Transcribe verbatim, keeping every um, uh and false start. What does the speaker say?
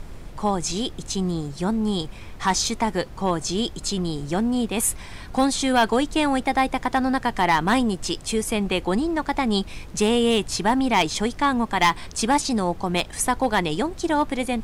コージーいちにーよんにハッシュタグコージーいちにーよんにです。今週はご意見をいただいた方の中から毎日抽選でごにんの方に ジェーエー 千葉みらいしょいかんごから千葉市のお米ふさこがねよんキロをプレゼント